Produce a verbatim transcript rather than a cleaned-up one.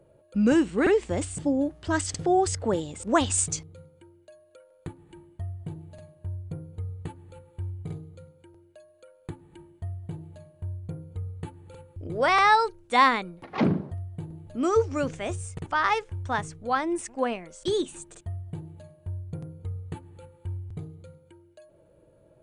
Move Rufus four plus four squares west. Well done. Move Rufus five plus one squares east.